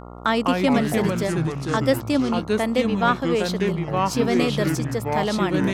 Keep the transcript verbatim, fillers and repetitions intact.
ഐതിഹ്യമനുസരിച്ച് അഗസ്ത്യമുനി തന്റെ വിവാഹവേഷത്തിൽ ശിവനെ ദർശിച്ച സ്ഥലമാണിത്.